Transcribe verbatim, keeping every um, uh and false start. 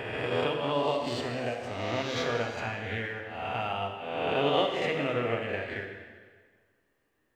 I don't know what these running backs are running short on time here. Uh, I will take another running back here.